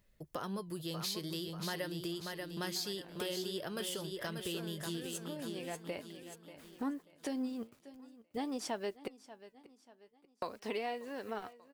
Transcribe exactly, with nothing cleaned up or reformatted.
ꯎꯄ ꯑꯃꯕꯨ ꯌꯦꯡꯁꯤꯜꯂꯤ ꯃꯔꯝꯗꯤ ꯃꯁꯤ ꯗꯦꯜꯂꯤ ꯑꯃꯁꯨꯡ ꯀꯝꯄꯦꯅꯤꯒꯤ 本当に何喋ってとりあえずまあ